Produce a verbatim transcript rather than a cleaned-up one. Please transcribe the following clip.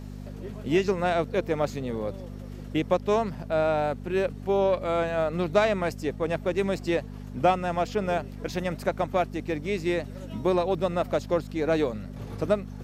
Ездил на вот этой машине. Вот. И потом э, при, по э, нуждаемости, по необходимости данная машина решением ЦК Компартии Киргизии была отдана в Качкорский район.